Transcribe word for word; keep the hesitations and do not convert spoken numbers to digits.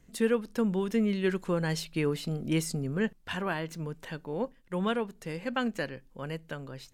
죄로부터 모든 인류를 구원하시기 위해 오신 예수님을 바로 알지 못하고 로마로부터의 해방자를 원했던 것이다.